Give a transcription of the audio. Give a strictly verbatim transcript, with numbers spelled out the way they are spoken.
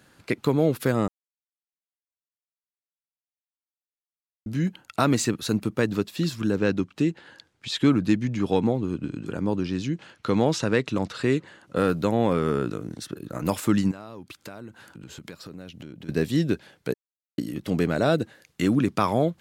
Comment on fait un but ? Ah, mais c'est, ça ne peut pas être votre fils, vous l'avez adopté, puisque le début du roman de, de, de la mort de Jésus commence avec l'entrée euh, dans, euh, dans un orphelinat, hôpital, de ce personnage de, de David, il est tombé malade, et où les parents